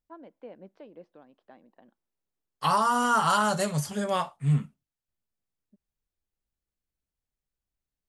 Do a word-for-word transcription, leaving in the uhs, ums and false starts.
冷めてめっちゃいいレストラン行きたいみたいな。ああ、ああ、でもそれは、うん。